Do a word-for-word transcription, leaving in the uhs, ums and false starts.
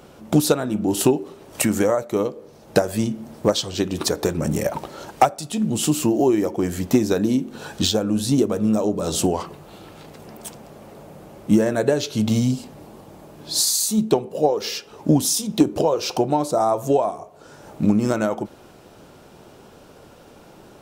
Poussana liboso, tu verras que ta vie va changer d'une certaine manière. Attitude mususu oyo ya ko éviter zali jalousie ya baninga obazwa. Il y a un adage qui dit si ton proche ou si tes proches commencent à avoir muninga na